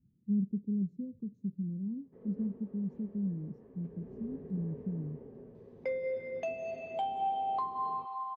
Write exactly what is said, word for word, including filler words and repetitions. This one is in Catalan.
L'articulació coxofemoral és l'articulació que uneix el coxal amb el fèmur.